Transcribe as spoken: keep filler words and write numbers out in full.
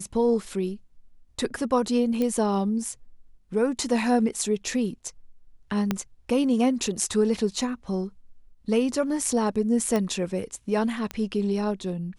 palfrey, took the body in his arms, rode to the hermit's retreat, and, gaining entrance to a little chapel, laid on a slab in the centre of it the unhappy Guilliadun.